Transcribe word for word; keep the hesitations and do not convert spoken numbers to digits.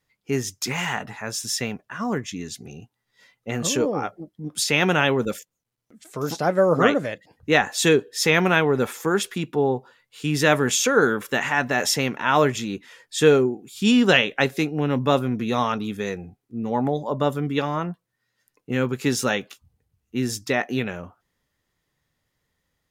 his dad has the same allergy as me. And oh. so uh, Sam and I were the f- first I've ever heard right. of it. Yeah. So Sam and I were the first people he's ever served that had that same allergy. So he like, I think went above and beyond even normal above and beyond, you know, because like his dad, you know,